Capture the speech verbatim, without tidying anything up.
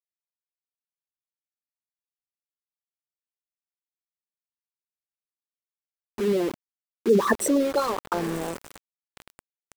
あの、今発音が、あの、